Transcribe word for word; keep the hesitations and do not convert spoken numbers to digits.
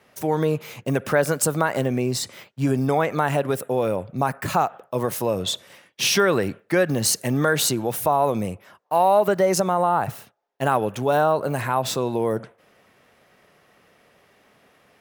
for me in the presence of my enemies. You anoint my head with oil. My cup overflows. Surely goodness and mercy will follow me all the days of my life, and I will dwell in the house of the Lord